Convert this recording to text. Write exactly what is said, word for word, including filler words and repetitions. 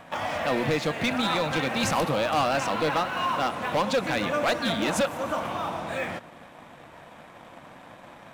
那吴佩秋拼命用这个低扫腿啊来扫对方，那黄正凯也还以颜色。